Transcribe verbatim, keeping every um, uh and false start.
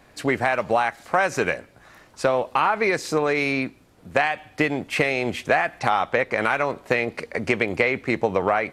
We've had a black president. So obviously that didn't change that topic, and I don't think giving gay people the right